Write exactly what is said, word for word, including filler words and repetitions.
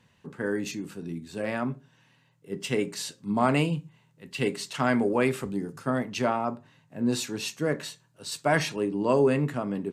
prepares you for the exam. It takes money, it takes time away from your current job, and this restricts especially low-income individuals